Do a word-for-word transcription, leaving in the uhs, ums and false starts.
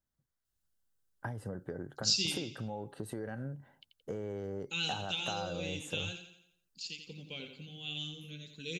Ay, se me olvidó el con- Sí, Sí, como que se hubieran eh, adaptado adaptado y eso. tal. Sí, como para ver cómo va uno en el colegio.